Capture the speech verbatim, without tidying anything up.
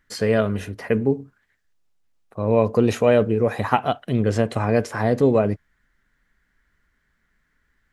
هي مش بتحبه. فهو كل شوية بيروح يحقق إنجازات وحاجات في حياته، وبعد